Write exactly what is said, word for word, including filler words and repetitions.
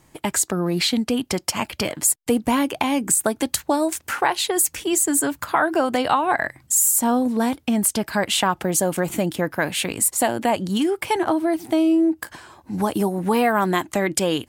Expiration date detectives. They bag eggs like the twelve precious pieces of cargo they are. So let Instacart shoppers overthink your groceries so that you can overthink what you'll wear on that third date.